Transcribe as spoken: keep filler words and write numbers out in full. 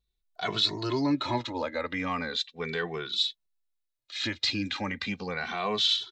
I was a little uncomfortable, I gotta be honest, when there was fifteen, twenty people in a house.